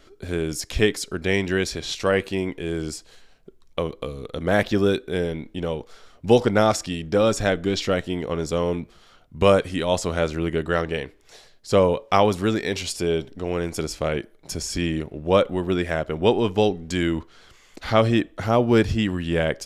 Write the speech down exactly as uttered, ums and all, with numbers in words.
his kicks are dangerous. His striking is uh, uh, immaculate. And, you know, Volkanovski does have good striking on his own, but he also has a really good ground game. So I was really interested going into this fight to see what would really happen. What would Volk do? How he how would he react